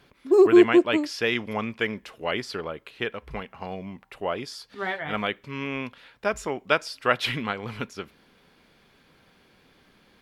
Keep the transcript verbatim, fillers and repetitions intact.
where they might like say one thing twice or like hit a point home twice. Right, right. And I'm like, hmm, that's a, that's stretching my limits of